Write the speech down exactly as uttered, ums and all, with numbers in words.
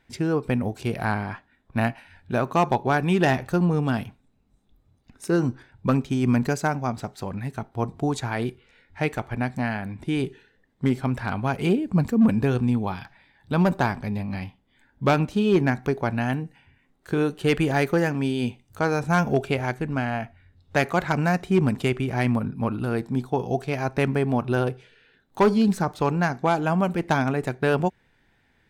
ชื่อเป็น โอ เค อาร์ นะแล้วก็บอกว่านี่แหละเครื่องมือใหม่ซึ่งบางทีมันก็สร้างความสับสนให้กับผู้ใช้ให้กับพนักงานที่มีคำถามว่าเอ๊ะมันก็เหมือนเดิมนี่หว่าแล้วมันต่างกันยังไงบางที่หนักไปกว่านั้นคือ เค พี ไอ ก็ยังมีก็จะสร้าง โอ เค อาร์ ขึ้นมาแต่ก็ทำหน้าที่เหมือน เค พี ไอ หมดหมดเลยมี โอ เค อาร์ เต็มไปหมดเลยก็ยิ่งสับสนหนักว่าแล้วมันไปต่างอะไรจากเดิมเพราะ